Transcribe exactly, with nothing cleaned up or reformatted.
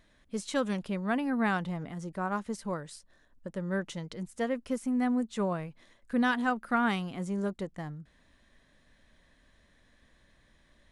His children came running around him as he got off his horse, but the merchant, instead of kissing them with joy, could not help crying as he looked at them.